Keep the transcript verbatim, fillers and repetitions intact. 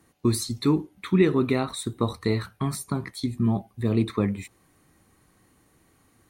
Aussitôt tous les regards se portèrent instinctivement vers l'étoile du Sud.